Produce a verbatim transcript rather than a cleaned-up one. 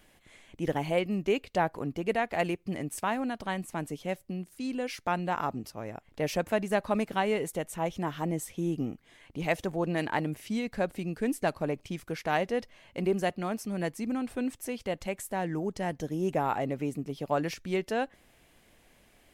Die drei Helden Dick, Duck und Diggeduck erlebten in zweihundertdreiundzwanzig Heften viele spannende Abenteuer. Der Schöpfer dieser Comicreihe ist der Zeichner Hannes Hegen. Die Hefte wurden in einem vielköpfigen Künstlerkollektiv gestaltet, in dem seit neunzehnhundertsiebenundfünfzig der Texter Lothar Dreger eine wesentliche Rolle spielte.